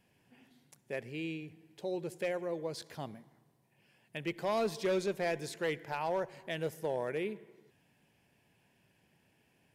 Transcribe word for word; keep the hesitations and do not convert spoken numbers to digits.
that he told the Pharaoh was coming. And because Joseph had this great power and authority,